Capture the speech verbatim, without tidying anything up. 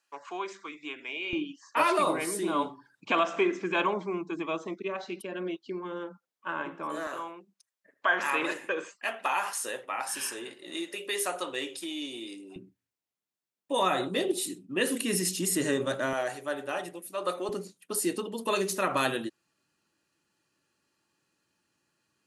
Não foi? Se foi V M As? Ah, não, Grammys, sim. Não. Que elas fizeram juntas. Eu sempre achei que era meio que uma... Ah, então elas ah. são parceiras. Ah, é parça, é parça isso aí. E tem que pensar também que... Pô, mesmo, mesmo que existisse a rivalidade, no final da conta, tipo assim, é todo mundo colega de trabalho ali.